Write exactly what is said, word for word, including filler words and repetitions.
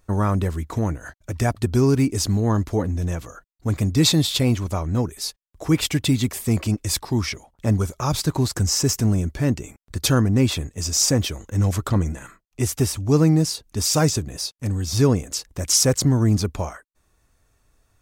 around every corner, adaptability is more important than ever. When conditions change without notice, quick strategic thinking is crucial. And with obstacles consistently impending, determination is essential in overcoming them. It's this willingness, decisiveness, and resilience that sets Marines apart.